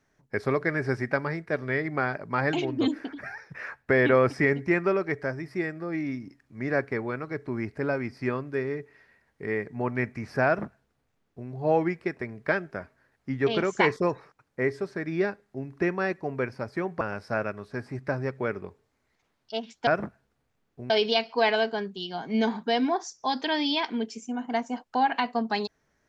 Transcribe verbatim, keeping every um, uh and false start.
Eso es lo que necesita más Internet y más, más el mundo. Pero sí entiendo lo que estás diciendo y mira, qué bueno que tuviste la visión de eh, monetizar un hobby que te encanta. Y yo creo que Exacto. eso, eso sería un tema de conversación para Sara. No sé si estás de acuerdo. Dar un- Estoy de acuerdo contigo. Nos vemos otro día. Muchísimas gracias por acompañarnos.